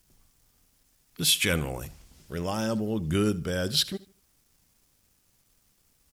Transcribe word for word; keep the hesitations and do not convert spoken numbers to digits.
Just generally. Reliable, good, bad. Just